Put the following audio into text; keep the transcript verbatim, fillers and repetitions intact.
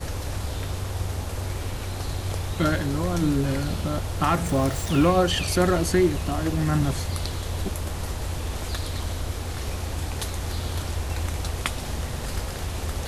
آه، اللي هو ال- آه، عارفه عارفه اللي هو الشخصية الرئيسية بتاع ايرون مان نفسه.